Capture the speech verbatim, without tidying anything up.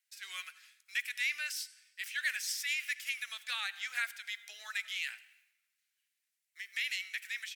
to him, Nicodemus, if you're going to see the kingdom of God, you have to be born again. Meaning, Nicodemus,